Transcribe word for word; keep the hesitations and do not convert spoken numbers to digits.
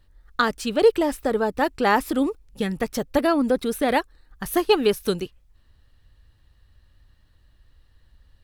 ఆ చివరి క్లాస్ తర్వాత క్లాస్ రూమ్ ఎంత చెత్తగా ఉందో చూసారా? అసహ్యం వేస్తుంది.